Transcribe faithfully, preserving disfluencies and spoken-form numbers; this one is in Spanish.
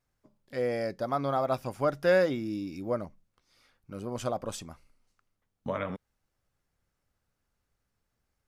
Eh, te mando un abrazo fuerte y, y bueno, nos vemos a la próxima. Bueno.